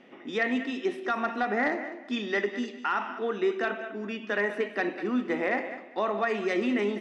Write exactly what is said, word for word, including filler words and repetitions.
यानी कि इसका मतलब है कि लड़की आपको लेकर पूरी तरह से कंफ्यूज्ड है और वह यही नहीं